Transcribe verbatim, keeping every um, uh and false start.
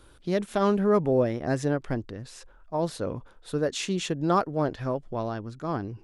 He had found her a boy as an apprentice, also, so that she should not want help while I was gone.